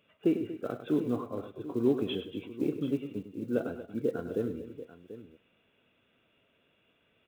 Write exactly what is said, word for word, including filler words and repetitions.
Sie ist dazu noch aus ökologischer Sicht wesentlich sensibler als viele andere Meere.